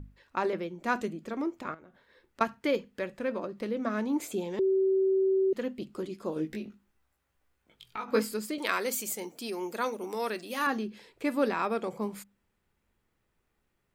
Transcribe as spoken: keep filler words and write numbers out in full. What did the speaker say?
Alle ventate di tramontana batté per tre volte le mani insieme tre piccoli colpi. A questo segnale si sentì un gran rumore di ali che volavano con